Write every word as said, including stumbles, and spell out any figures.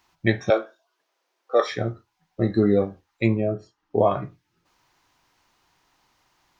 niwclog, corsiog, meudwyol, einioes, gwaed.